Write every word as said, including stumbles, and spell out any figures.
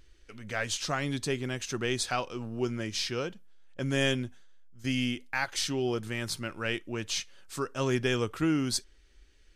guys trying to take an extra base how when they should, and then the actual advancement rate, which for Elly De La Cruz,